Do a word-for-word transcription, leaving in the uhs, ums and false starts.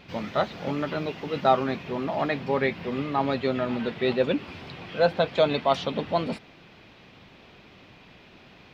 Contrast. ওড়নাটা কিন্তু খুবই দারুণ একটি ওড়না, অনেক বড় একটি ওড়না, নামাজি ওড়নার মধ্যে পেয়ে যাবেন। প্রাইস থাকছে অনলি পাঁচশত পঞ্চাশ।